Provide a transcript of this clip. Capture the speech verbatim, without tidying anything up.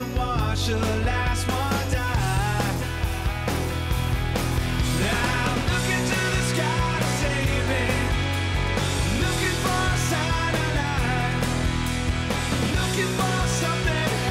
Watch the last one die. Now I'm looking to the sky to save me, looking for a sign of life, looking for something.